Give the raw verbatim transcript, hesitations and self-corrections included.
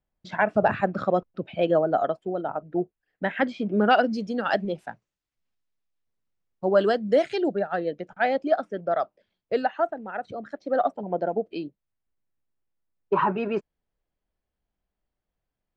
مش عارفه بقى حد خبطه بحاجه ولا قرصوه ولا عضوه. ما حدش ما راضي يديني عقد نافع. هو الواد داخل وبيعيط، بتعيط ليه؟ اصل اتضرب. ايه اللي حصل؟ ما اعرفش، هو ما خدش باله اصلا هم ضربوه بايه. يا حبيبي